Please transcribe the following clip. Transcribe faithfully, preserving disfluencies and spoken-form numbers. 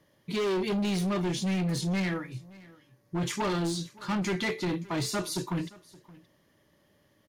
gave Indy's mother's name as Mary, which was contradicted by subsequent